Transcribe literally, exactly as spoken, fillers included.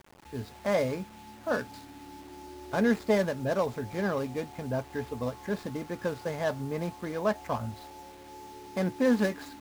is A, Hertz. Understand that metals are generally good conductors of electricity because they have many free electrons. In physics,